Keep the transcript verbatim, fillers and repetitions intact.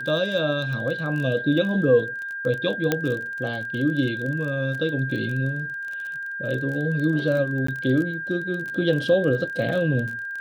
tới ờ, hỏi thăm mà tư vấn không được, rồi chốt vô không được, là kiểu gì cũng ờ, tới công chuyện nữa. Vậy tôi cũng không hiểu sao luôn, kiểu cứ cứ cứ doanh số là tất cả không mà.